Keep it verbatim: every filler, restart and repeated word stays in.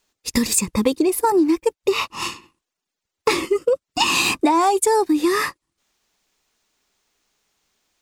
一人じゃ食べきれそうになくって。大丈夫よ。